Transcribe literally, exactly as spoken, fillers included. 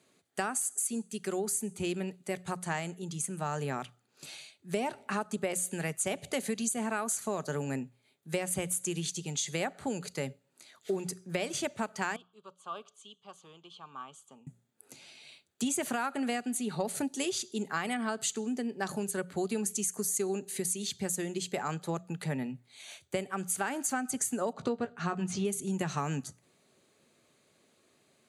Das sind die großen Themen der Parteien in diesem Wahljahr. Wer hat die besten Rezepte für diese Herausforderungen? Wer setzt die richtigen Schwerpunkte? Und welche Partei überzeugt Sie persönlich am meisten? Diese Fragen werden Sie hoffentlich in eineinhalb Stunden nach unserer Podiumsdiskussion für sich persönlich beantworten können. Denn am zweiundzwanzigsten Oktober haben Sie es in der Hand.